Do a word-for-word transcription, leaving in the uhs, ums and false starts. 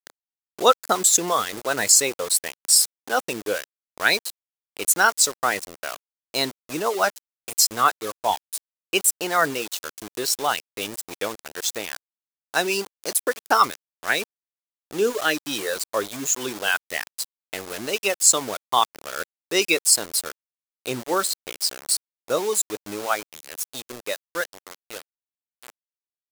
What comes to mind when I say those things? Nothing good, right? It's not surprising though. And you know what? It's not your fault. It's in our nature to dislike things we don't understand. I mean, it's pretty common, right? New ideas are usually laughed at, and when they get somewhat popular, they get censored. In worst cases, those with new ideas even get threatened or killed.